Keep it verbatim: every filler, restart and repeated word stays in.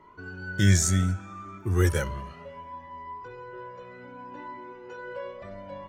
Easy Rhythm.